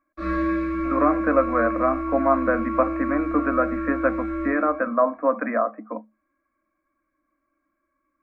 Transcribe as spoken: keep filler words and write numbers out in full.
Durante la guerra comanda il Dipartimento della Difesa Costiera dell'Alto Adriatico.